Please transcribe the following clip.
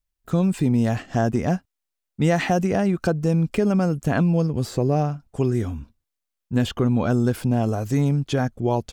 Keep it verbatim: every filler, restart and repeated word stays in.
كن في مياه هادئة. مياه هادئة يقدم كلمة للتأمل والصلاة كل يوم. نشكر مؤلفنا العظيم جاك والت